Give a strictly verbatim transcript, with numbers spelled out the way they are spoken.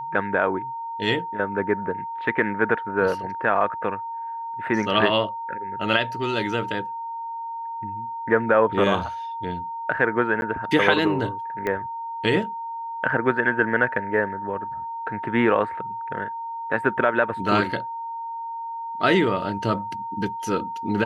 جامدة أوي. ايه. جامدة جدا، تشيكن فيدرز بس ممتعة أكتر. فيدينج الصراحه فريش اه أجمد. انا لعبت كل الاجزاء بتاعتها. مهم. جامدة أوي ياه بصراحة. ياه. آخر جزء نزل في حتى حاليا. برضه كان جامد. ايه. آخر جزء نزل منها كان جامد برضه. كان كبير أصلا كمان. تحس إنك بتلعب لعبة ده ستوري. ك... ايوه انت بت... بت...